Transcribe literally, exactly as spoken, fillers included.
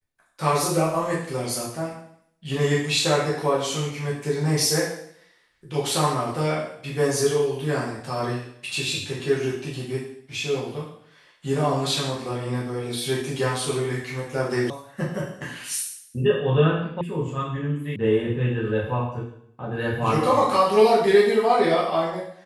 tarzı devam ettiler zaten. Yine yetmişlerde koalisyon hükümetleri neyse doksanlarda bir benzeri oldu yani. Tarih bir çeşit tekerrür etti gibi bir şey oldu. Yine anlaşamadılar, yine böyle sürekli gen soruyla hükümetler devrildi. Bir de o dönemki çoğu şu an günümüzde D Y P'dir, Refah'tır. Hadi Refah. Yok ama kadrolar birebir var ya, aynı